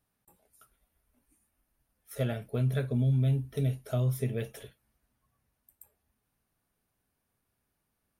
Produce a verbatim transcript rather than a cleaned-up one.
Se la encuentra comúnmente en estado silvestre.